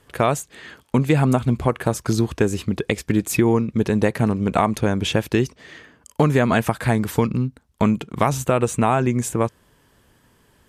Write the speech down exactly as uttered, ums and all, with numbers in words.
Podcast. Und wir haben nach einem Podcast gesucht, der sich mit Expeditionen, mit Entdeckern und mit Abenteuern beschäftigt. Und wir haben einfach keinen gefunden. Und was ist da das Naheliegendste, was